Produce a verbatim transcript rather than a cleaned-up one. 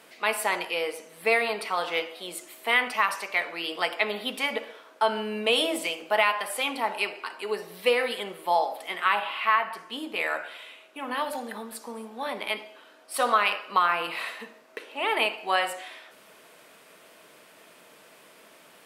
My son is very intelligent. He's fantastic at reading. Like, I mean, he did amazing, but at the same time, it, it was very involved, and I had to be there. You know, and I was only homeschooling one. And so my, my panic was,